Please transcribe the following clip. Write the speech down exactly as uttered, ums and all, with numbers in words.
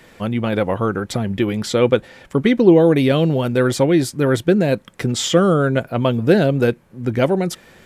And you might have a harder time doing so. But for people who already own one, there is always there has been that concern among them that the government's